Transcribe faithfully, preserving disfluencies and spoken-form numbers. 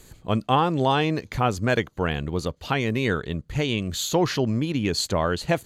An online cosmetic brand was a pioneer in paying social media stars hefty